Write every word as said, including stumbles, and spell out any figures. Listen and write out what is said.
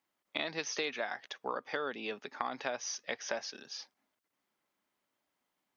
and his stage act were a parody of the contest's excesses.